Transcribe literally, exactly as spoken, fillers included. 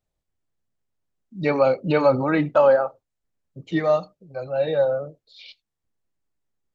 nhưng mà nhưng mà của riêng tôi không, chill không, cảm thấy ờ,